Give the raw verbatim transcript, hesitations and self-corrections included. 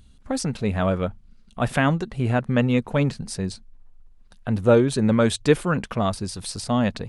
Presently, however, I found that he had many acquaintances, and those in the most different classes of society.